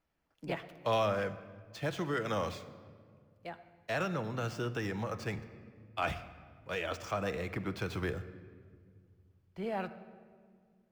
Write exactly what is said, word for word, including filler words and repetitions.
Ja. Og øh, tatovørerne også. Ja. Er der nogen, der har siddet derhjemme og tænkt, ej, hvor er jeg også træt af, at jeg ikke kan blive tatoveret? Det er der.